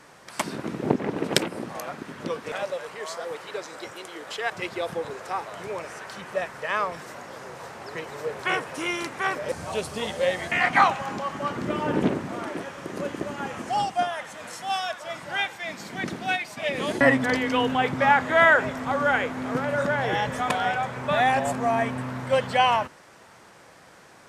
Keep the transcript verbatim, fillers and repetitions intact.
Go eye level here so that way he doesn't get into your chest, take you up over the top. You want to keep that down. Create your width. fifteen, fifteen. Okay. Just deep, baby. Here, go! Fullbacks and slots and griffins, switch places. Ready? There you go, Mike Backer. All right, all right, all right. That's right. Right. That's right. Good job.